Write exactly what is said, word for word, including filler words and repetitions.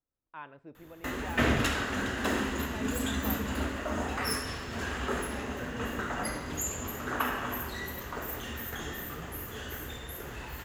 อ่านหนังสือพิมพ์วันนี้ยัง